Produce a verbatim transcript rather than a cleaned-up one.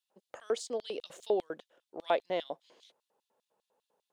personally afford right now.